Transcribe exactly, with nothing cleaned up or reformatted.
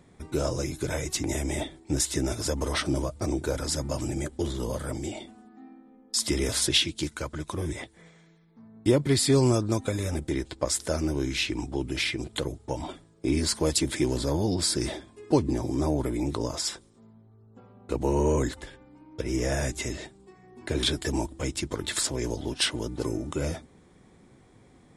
Гала, играя тенями, на стенах заброшенного ангара забавными узорами. Стерев со щеки каплю крови, я присел на одно колено перед постанывающим будущим трупом и, схватив его за волосы, поднял на уровень глаз. «Кобольд, приятель, как же ты мог пойти против своего лучшего друга?»